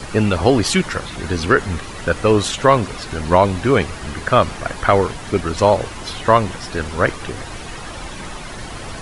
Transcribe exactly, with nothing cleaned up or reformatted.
In the Holy Sutras, it is written that those strongest in wrongdoing can become, by power of good resolve, strongest in right doing.